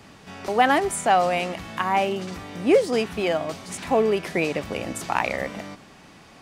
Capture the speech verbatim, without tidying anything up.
When I'm sewing, I usually feel just totally creatively inspired.